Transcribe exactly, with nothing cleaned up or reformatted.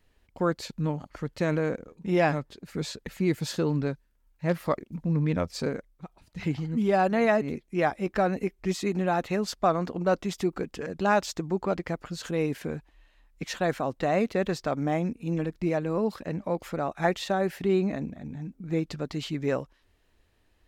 kort nog vertellen. Ja. Dat vers, vier verschillende, hè, hoe noem je dat, uh, afdelingen? Ja, nou ja, ja ik kan, ik, het is inderdaad heel spannend, omdat het is natuurlijk het, het laatste boek wat ik heb geschreven. Ik schrijf altijd, hè, dat is dan mijn innerlijk dialoog en ook vooral uitzuivering en, en, en weten wat is je wil.